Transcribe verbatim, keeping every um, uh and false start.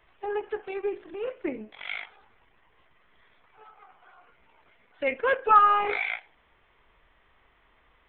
And look, the baby's sleeping. Say goodbye.